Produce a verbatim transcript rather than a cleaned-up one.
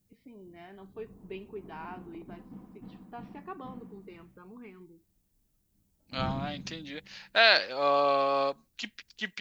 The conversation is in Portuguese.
enfim, né, não foi bem cuidado e vai tá se acabando com o tempo, tá morrendo. Ah, entendi. É, uh, que, que,